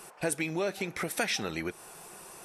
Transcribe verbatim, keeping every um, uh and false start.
has been working professionally with